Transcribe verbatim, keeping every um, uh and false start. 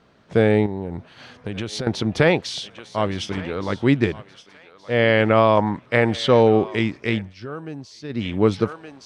thing, and they just sent some tanks, obviously, like we did. And um, and so a, a German city was the